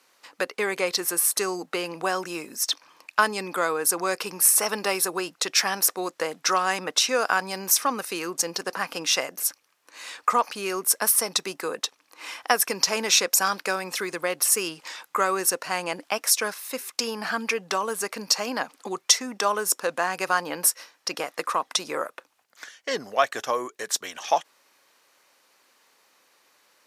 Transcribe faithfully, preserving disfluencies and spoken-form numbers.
But irrigators are still being well used. Onion growers are working seven days a week to transport their dry, mature onions from the fields into the packing sheds. Crop yields are said to be good. As container ships aren't going through the Red Sea, growers are paying an extra fifteen hundred dollars a container, or two dollars per bag of onions, to get the crop to Europe. In Waikato, it's been hot